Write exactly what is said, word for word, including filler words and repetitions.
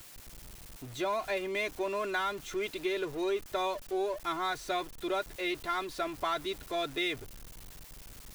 जँ एहिमे कोनो नाम छुटि गेल होय तऽ ओ अहाँसभ तुरत एहिठाम सम्पादित कऽ देब।